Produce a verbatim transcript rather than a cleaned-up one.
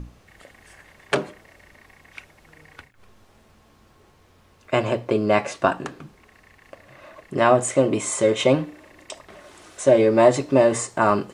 and hit the next button. Now it's going to be searching. So your magic mouse um,